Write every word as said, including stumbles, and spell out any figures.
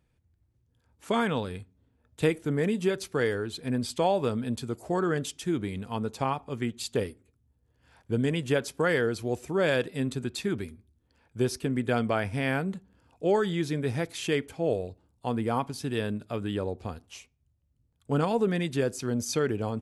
Finally, take the mini jet sprayers and install them into the quarter-inch tubing on the top of each stake. The mini jet sprayers will thread into the tubing. This can be done by hand or using the hex-shaped hole on the opposite end of the yellow punch. When all the mini jets are inserted on